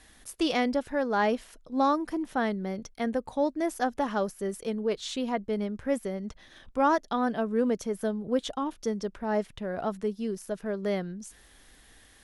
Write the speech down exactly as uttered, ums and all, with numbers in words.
The end of her life, long confinement, and the coldness of the houses in which she had been imprisoned brought on a rheumatism which often deprived her of the use of her limbs.